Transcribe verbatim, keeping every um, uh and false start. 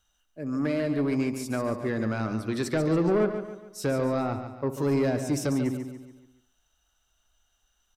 And man, do we need snow up here in the mountains. We just got a little more, so uh, hopefully uh, see some of you